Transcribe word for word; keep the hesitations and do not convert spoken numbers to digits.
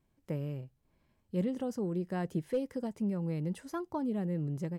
네. 예를 들어서 우리가 딥페이크 같은 경우에는 초상권이라는 문제가